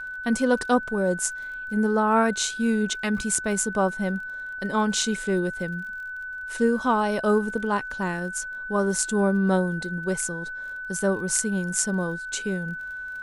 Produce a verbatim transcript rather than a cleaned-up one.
and he looked upwards in the large, huge, empty space above him, and on she flew with him. Flew high over the black clouds, while the storm moaned and whistled, as though it were singing some old tune.